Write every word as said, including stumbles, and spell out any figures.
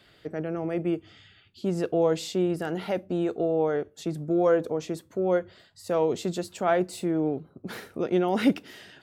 Like, I don't know, maybe he's or she's unhappy, or she's bored, or she's poor. So she just tried to, you know, like